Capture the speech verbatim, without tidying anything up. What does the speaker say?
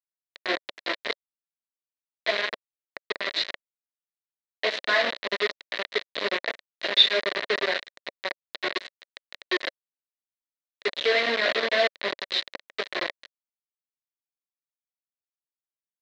Securing your email